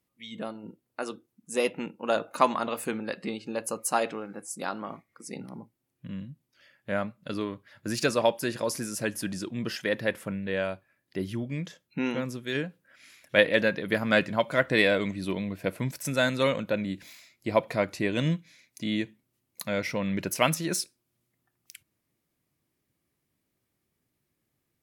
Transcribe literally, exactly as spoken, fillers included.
wie dann, also selten oder kaum andere Filme, den ich in letzter Zeit oder in den letzten Jahren mal gesehen habe. Mhm. Ja, also was ich da so hauptsächlich rauslese, ist halt so diese Unbeschwertheit von der, der Jugend, hm. wenn man so will. Weil er, wir haben halt den Hauptcharakter, der irgendwie so ungefähr fünfzehn sein soll und dann die, die Hauptcharakterin, die äh, schon Mitte zwanzig ist.